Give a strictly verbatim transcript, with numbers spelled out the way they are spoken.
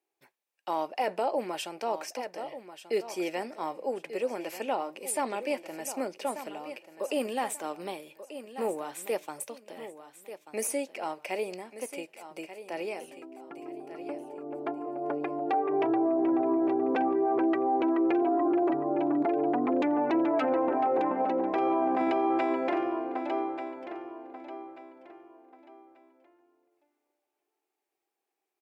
Av Ebba Omarsson Dagsdotter, utgiven av Ordberoende förlag i samarbete med Smultron förlag och inläst av mig, Moa Stefansdotter. Musik av Carina Petit Dit Dariel.